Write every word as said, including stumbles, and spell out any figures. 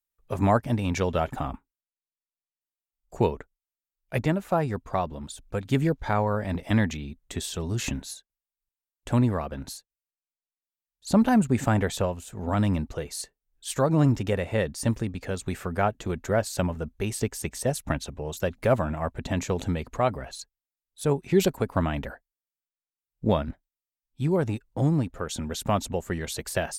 of mark and angel dot com. Quote, identify your problems, but give your power and energy to solutions. Tony Robbins. Sometimes we find ourselves running in place, struggling to get ahead simply because we forgot to address some of the basic success principles that govern our potential to make progress. So here's a quick reminder. One, you are the only person responsible for your success.